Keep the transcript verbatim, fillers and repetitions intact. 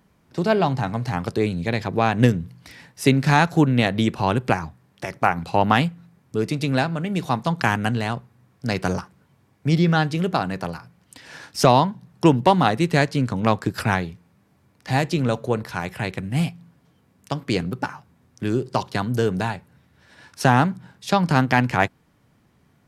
ทุกท่านลองถามคำถามกับตัวเองอย่างนี้ก็ได้ครับว่าหนึ่งสินค้าคุณเนี่ยดีพอหรือเปล่าแตกต่างพอไหมหรือจริงๆแล้วมันไม่มีความต้องการนั้นแล้วในตลาดมีดีมานด์จริงหรือเปล่าในตลาดสองกลุ่มเป้าหมายที่แท้จริงของเราคือใครแท้จริงเราควรขายใครกันแน่ต้องเปลี่ยนหรือเปล่าหรือตอกย้ำเดิมได้สามช่องทางการขาย